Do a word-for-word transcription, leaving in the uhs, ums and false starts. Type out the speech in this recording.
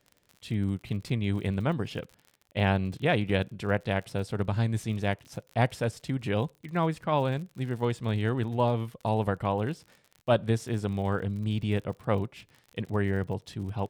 to continue in the membership. And yeah, you get direct access, sort of behind the scenes ac- access to Jill. You can always call in, leave your voicemail here. We love all of our callers, but this is a more immediate approach in, where you're able to help